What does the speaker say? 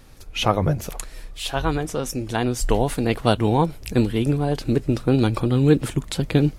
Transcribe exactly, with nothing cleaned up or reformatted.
Charamanza. Charamanza ist ein kleines Dorf in Ecuador, im Regenwald, mittendrin. Man kommt da nur mit dem Flugzeug hin.